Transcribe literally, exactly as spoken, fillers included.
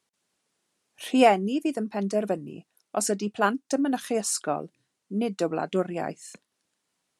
Rhieni fydd yn penderfynu os ydy plant yn mynychu ysgol, nid y wladwriaeth.